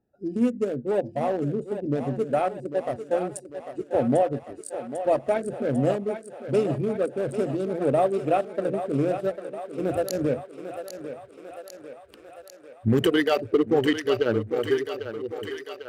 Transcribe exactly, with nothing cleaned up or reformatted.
Líder global no segmento de dados e cotações de commodities. Boa tarde, Fernando. Bem-vindo aqui ao C B N Rural e grato pela gentileza de nos atender. Muito obrigado pelo convite, Rogério.